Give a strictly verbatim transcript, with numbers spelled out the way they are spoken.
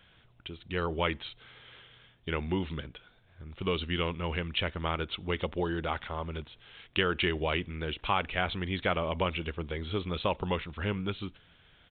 which is Garrett White's, you know, movement. And for those of you who don't know him, check him out. It's wake up warrior dot com, and it's Garrett J. White, and there's podcasts. I mean, he's got a, a bunch of different things. This isn't a self-promotion for him. This is